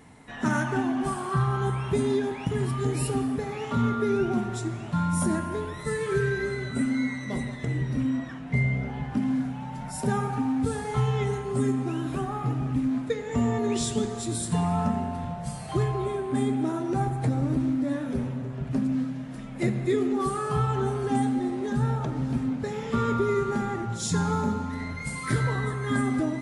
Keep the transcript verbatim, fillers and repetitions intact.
I don't wanna be your prisoner, so baby, won't you set me free? Stop playing with my heart, finish what you start when you make my love come down. If you wanna let me know, baby, let it show. Come on now, don't